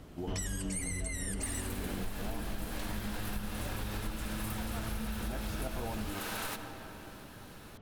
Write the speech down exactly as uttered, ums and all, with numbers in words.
Next step I want to do